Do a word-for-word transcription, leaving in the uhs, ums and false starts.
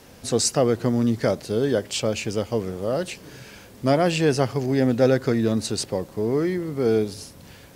Co stałe komunikaty, jak trzeba się zachowywać. Na razie zachowujemy daleko idący spokój.